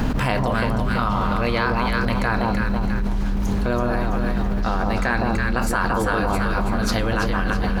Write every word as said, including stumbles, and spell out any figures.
แผลตรงนั้นระยะในการเรียกว่าอะไรในการรักษาตัวครับมันใช้เวลานาน